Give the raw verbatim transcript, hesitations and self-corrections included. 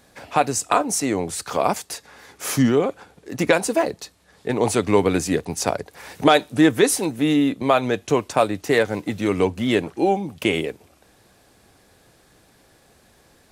hat es Anziehungskraft für die ganze Welt in unserer globalisierten Zeit. Ich meine, wir wissen, wie man mit totalitären Ideologien umgehen.